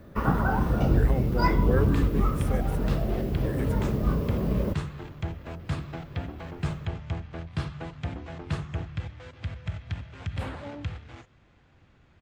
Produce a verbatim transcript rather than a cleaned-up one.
your home ground, wherever you're being fed from, your infantry.